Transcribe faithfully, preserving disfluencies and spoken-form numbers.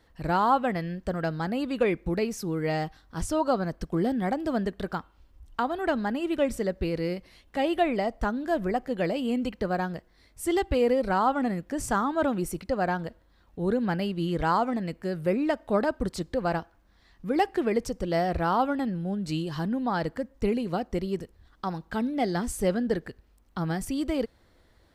ராவணன் தன்னோட மனைவிகள் புடைசூழ அசோகவனத்துக்குள்ள நடந்து வந்துட்டு இருக்கான். அவனோட மனைவிகள் சில பேரு கைகள்ல தங்க விளக்குகளை ஏந்திக்கிட்டு வராங்க. சில பேரு ராவணனுக்கு சாமரம் வீசிக்கிட்டு வராங்க. ஒரு மனைவி ராவணனுக்கு வெள்ளை கொடை பிடிச்சிக்கிட்டு வரா. விளக்கு வெளிச்சத்துல ராவணன் மூஞ்சி ஹனுமாருக்கு தெளிவா தெரியுது. அவன் கண்ணெல்லாம் செவந்திருக்கு. அவன் சீதை